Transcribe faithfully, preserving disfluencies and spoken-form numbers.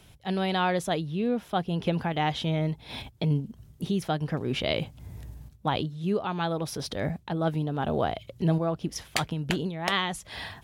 annoying artists, like, you're fucking Kim Kardashian and he's fucking Karrueche. Like, you are my little sister. I love you no matter what. And the world keeps fucking beating your ass.